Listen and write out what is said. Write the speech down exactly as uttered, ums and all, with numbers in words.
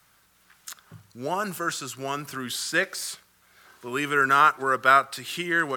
one, verses one through six. Believe it or not, we're about to hear what